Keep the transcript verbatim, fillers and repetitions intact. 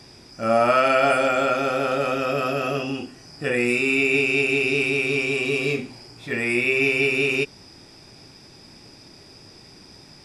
Om Shri Shri